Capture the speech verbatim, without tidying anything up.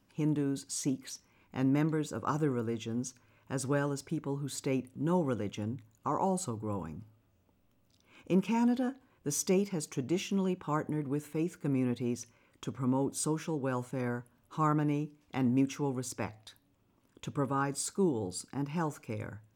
Hindus, Sikhs, and members of other religions, as well as people who state no religion, are also growing. In Canada, the state has traditionally partnered with faith communities to promote social welfare, harmony, and mutual respect, to provide schools and health care,